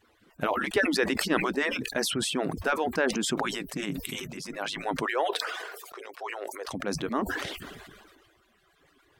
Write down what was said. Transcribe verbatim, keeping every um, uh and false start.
Alors, Lucas nous a décrit un modèle associant davantage de sobriété et des énergies moins polluantes, que nous pourrions mettre en place demain.